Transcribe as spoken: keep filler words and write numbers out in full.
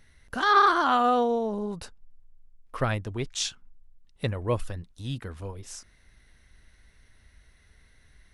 "Cold!" cried the witch, in a rough and eager voice.